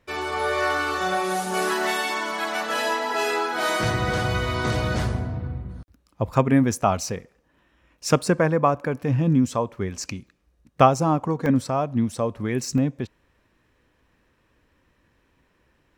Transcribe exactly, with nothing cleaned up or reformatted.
अब खबरें विस्तार से। सबसे पहले बात करते हैं न्यू साउथ वेल्स की। ताज़ा आंकड़ों के अनुसार न्यू साउथ वेल्स ने